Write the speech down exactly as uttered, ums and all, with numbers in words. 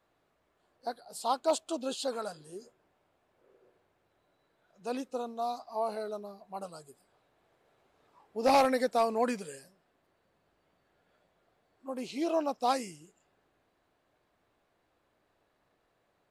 ಯಾಕೆ ಸಾಕಷ್ಟು ದೃಶ್ಯಗಳಲ್ಲಿ ದಲಿತರನ್ನು ಅವಹೇಳನ ಮಾಡಲಾಗಿದೆ. ಉದಾಹರಣೆಗೆ ತಾವು ನೋಡಿದರೆ ನೋಡಿ, ಹೀರೋನ ತಾಯಿ